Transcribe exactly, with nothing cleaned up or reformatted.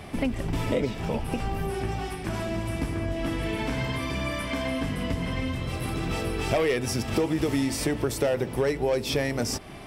I think so. Maybe. Cool. Oh yeah, this is W W E superstar, the Great White Sheamus.